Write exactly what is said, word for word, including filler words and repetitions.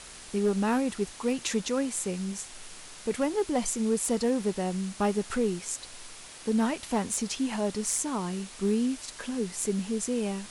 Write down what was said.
They were married with great rejoicings, but when the blessing was said over them by the priest, the knight fancied he heard a sigh breathed close in his ear.